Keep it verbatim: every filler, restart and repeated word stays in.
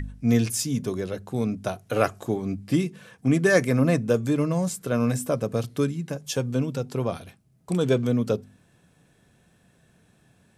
nel sito che racconta racconti, un'idea che non è davvero nostra, non è stata partorita, ci è venuta a trovare. Come vi è venuta?